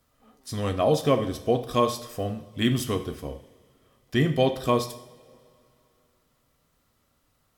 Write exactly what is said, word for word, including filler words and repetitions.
zur neuen Ausgabe des Podcasts von Lebenswert T V, dem Podcast